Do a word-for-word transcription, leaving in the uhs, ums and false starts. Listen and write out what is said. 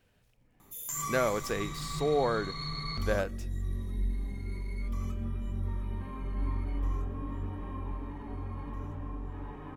No, it's a sword that...